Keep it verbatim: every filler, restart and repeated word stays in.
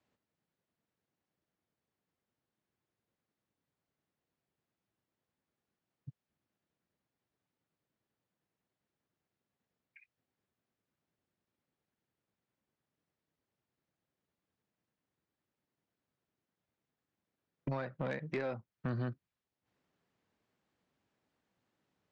Ouais, ouais, ja. Mhm.